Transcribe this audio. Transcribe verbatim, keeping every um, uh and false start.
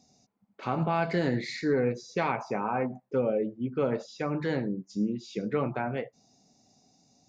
谭八镇是下辖的一个乡镇级行政单位。